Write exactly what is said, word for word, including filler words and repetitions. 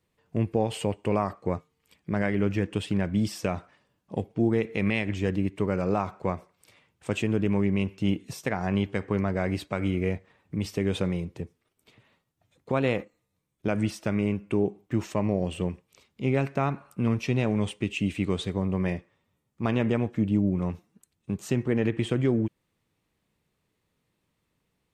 un po' sotto l'acqua, magari l'oggetto si inabissa oppure emerge addirittura dall'acqua, facendo dei movimenti strani per poi magari sparire misteriosamente. Qual è l'avvistamento più famoso? In realtà non ce n'è uno specifico secondo me, ma ne abbiamo più di uno. Sempre nell'episodio